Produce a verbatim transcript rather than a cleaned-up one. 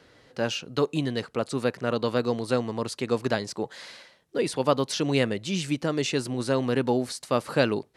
Też do innych placówek Narodowego Muzeum Morskiego w Gdańsku. No i słowa dotrzymujemy. Dziś witamy się z Muzeum Rybołówstwa w Helu.